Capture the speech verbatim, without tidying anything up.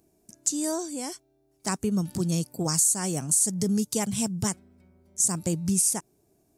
kecil ya, tapi mempunyai kuasa yang sedemikian hebat sampai bisa